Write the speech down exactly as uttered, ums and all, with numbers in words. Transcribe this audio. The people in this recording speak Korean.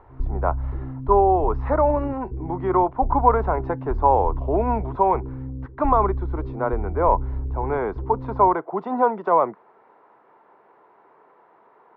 있습니다. 또 새로운 무기로 포크볼을 장착해서 더욱 무서운 특급 마무리 투수로 진화했는데요. 자, 오늘 스포츠 서울의 고진현 기자와 함께